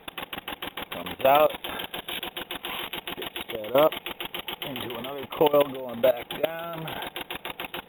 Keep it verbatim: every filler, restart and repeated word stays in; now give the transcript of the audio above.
Comes out, gets set up into another coil going back down.